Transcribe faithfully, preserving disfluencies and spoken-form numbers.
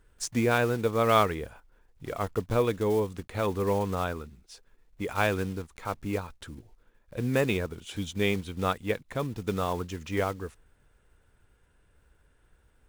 It's the island of Araria, the archipelago of the Calderon Islands, the island of Capiatu, and many others whose names have not yet come to the knowledge of geographers.